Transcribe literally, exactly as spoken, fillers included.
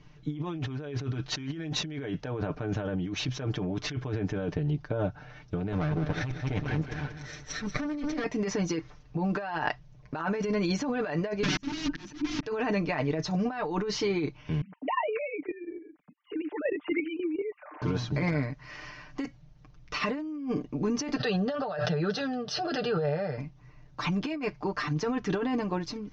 이번 조사에서도 즐기는 취미가 있다고 답한 사람이 육십삼 점 오칠 퍼센트나 되니까 연애 말고도 할 게 많다. 커뮤니티 같은 데서 이제 뭔가 마음에 드는 이성을 만나기 위해서 활동을 하는 게 아니라 정말 오롯이 음. 그렇습니다. 네. 근데 다른 문제도 또 있는 것 같아요. 요즘 친구들이 왜 관계 맺고 감정을 드러내는 걸 좀